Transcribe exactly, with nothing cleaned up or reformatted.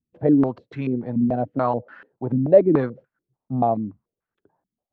payroll team in the N F L with a negative um,